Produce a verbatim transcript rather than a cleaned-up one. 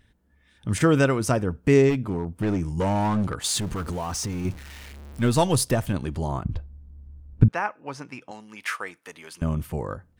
I'm sure that it was either big or really long or super glossy, and it was almost definitely blonde. But that wasn't the only trait that he was known for.